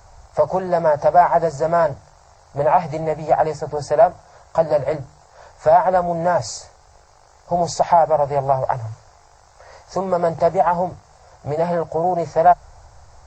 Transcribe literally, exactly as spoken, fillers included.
فكلما تباعد الزمان من عهد النبي عليه الصلاة والسلام قل العلم، فأعلم الناس هم الصحابة رضي الله عنهم، ثم من تبعهم من أهل القرون الثلاث